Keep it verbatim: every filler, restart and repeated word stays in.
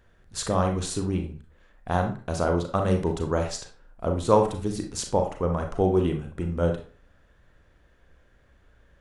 The sky was serene, and, as I was unable to rest, I resolved to visit the spot where my poor William had been murdered.